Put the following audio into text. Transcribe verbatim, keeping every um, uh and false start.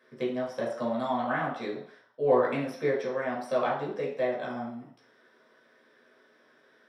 everything else that's going on around you or in the spiritual realm. So I do think that um